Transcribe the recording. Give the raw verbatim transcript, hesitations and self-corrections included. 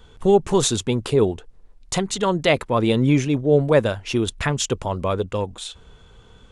Poor Puss has been killed. Tempted on deck by the unusually warm weather, she was pounced upon by the dogs.